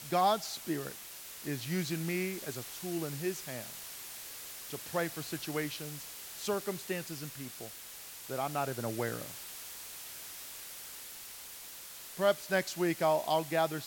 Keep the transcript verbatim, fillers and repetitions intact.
God's Spirit is using me as a tool in his hands to pray for situations, circumstances, and people that I'm not even aware of. Perhaps next week I'll, I'll gather